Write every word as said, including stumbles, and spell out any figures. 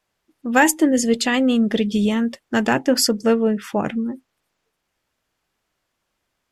Ввести незвичайний інгредієнт, надати особливої форми